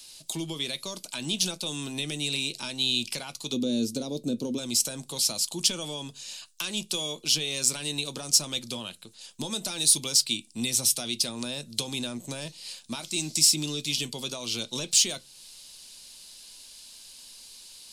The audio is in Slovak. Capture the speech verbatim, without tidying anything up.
klubový rekord a nič na tom nemenili ani krátkodobé zdravotné problémy Stamkosa s Kučerovom, ani to, že je zranený obranca McDonagh. Momentálne sú blesky nezastaviteľné, dominantné. Martin, ty si minulý týždeň povedal, že lepšia